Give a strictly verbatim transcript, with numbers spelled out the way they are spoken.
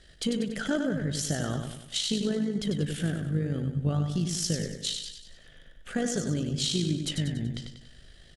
To recover herself, she went into the front room while he searched. Presently, she returned.